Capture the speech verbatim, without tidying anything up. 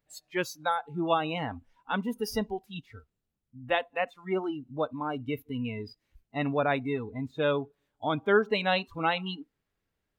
It's just not who I am. I'm just a simple teacher. That that's really what my gifting is and what I do. And so on Thursday nights when I meet